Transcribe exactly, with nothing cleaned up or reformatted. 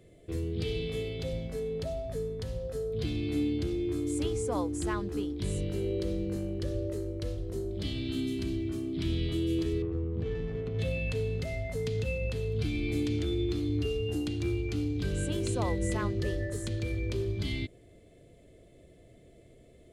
Sea salt sound beats. Sea salt sound beats.